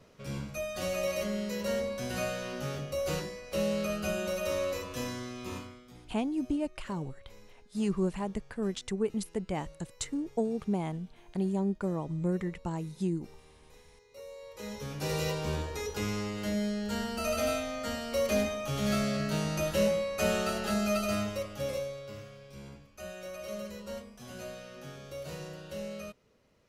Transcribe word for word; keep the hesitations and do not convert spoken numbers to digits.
Can you be a coward, you who have had the courage to witness the death of two old men and a young girl murdered by you?